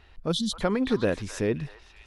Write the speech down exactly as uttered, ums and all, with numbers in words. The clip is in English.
"I was just coming to that," he said.